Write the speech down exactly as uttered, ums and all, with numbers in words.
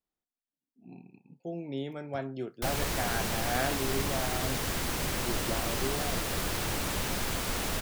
อืม พรุ่งนี้มันวันหยุดราชการนะ รู้หรือยัง? หยุดยาวด้วย